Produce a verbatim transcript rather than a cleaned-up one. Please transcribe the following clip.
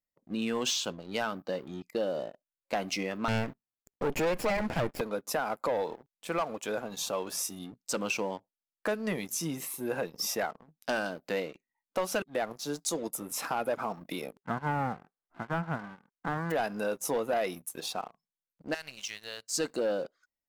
你有什么样的一个感觉吗？我觉得这张牌整个架构就让我觉得很熟悉。怎么说？跟女祭司很像。嗯，对，都是两只柱子插在旁边，然后好像很安然的坐在椅子上。那你觉得这个